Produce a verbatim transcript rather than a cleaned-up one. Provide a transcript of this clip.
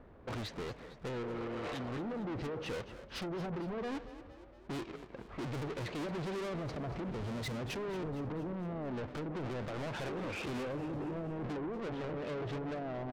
Cogiste. Eh, en dos mil dieciocho subes a primera y es que ya pensé que iba hasta más tiempo. Se me, se me ha hecho yo creo que los expertos de Palma algunos y luego en el Play uno es la